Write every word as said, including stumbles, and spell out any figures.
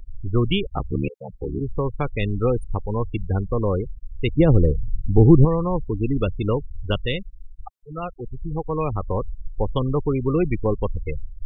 যদি আপুনি এটা পৰিচৰ্চা কেন্দ্ৰ স্থাপনৰ সিদ্ধান্ত লয়, তেতিয়াহ'লে বহু ধৰণৰ সঁজুলি বাছি লওক যাতে আপোনাৰ অতিথিসকলৰ হাতত পচন্দ কৰিবলৈ বিকল্প থাকে।